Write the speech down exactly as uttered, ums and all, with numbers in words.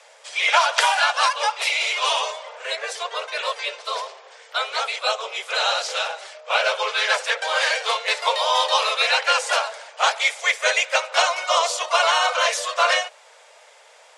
Y yo lloraba contigo, regreso porque lo siento, han avivado mi frase para volver a este pueblo que es como volver a casa. Aquí fui feliz cantando su palabra y su talento.